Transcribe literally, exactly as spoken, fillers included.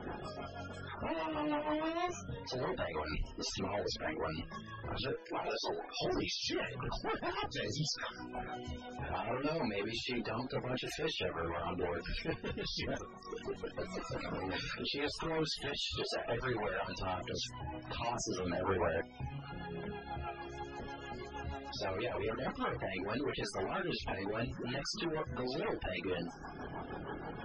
It's a little penguin. The smallest penguin. Is it? Wow, that's a holy shit. What happened? I don't know. Maybe she dumped a bunch of fish everywhere on board. she, she just throws fish just everywhere on top, just tosses them everywhere. So yeah, we have an emperor penguin, which is the largest penguin, next to the little penguin.